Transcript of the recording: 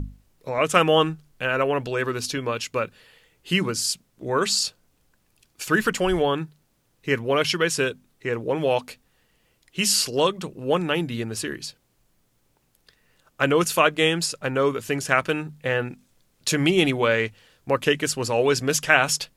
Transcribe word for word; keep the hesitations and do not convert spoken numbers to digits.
a lot of time on, and I don't want to belabor this too much, but he was worse. Three for twenty-one. He had one extra base hit. He had one walk. He slugged one ninety in the series. I know it's five games. I know that things happen, and to me anyway, Markakis was always miscast